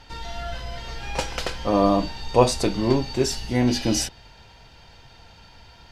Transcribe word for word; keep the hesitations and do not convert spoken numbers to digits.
Uh, Bust a Groove. This game is considered